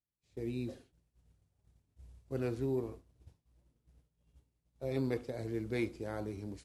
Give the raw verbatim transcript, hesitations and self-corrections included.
الشريف ونزور أئمة أهل البيت عليهم